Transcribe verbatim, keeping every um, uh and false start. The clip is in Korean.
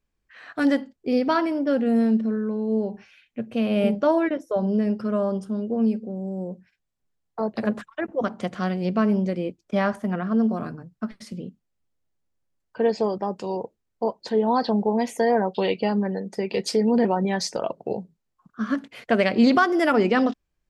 아, 근데 일반인들은 별로 이렇게 응, 떠올릴 수 없는 그런 전공이고 약간 맞아. 다를 것 같아. 다른 일반인들이 대학 생활을 하는 거랑은 확실히. 그래서 나도, 어, 저 영화 전공했어요? 라고 얘기하면은 되게 질문을 많이 하시더라고. 아, 학- 그러니까 내가 일반인이라고 얘기한 것